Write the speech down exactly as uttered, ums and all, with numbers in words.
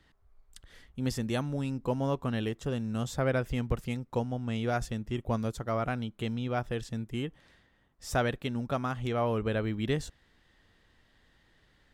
Y me sentía muy incómodo con el hecho de no saber al cien por ciento cómo me iba a sentir cuando esto acabara, ni qué me iba a hacer sentir saber que nunca más iba a volver a vivir eso.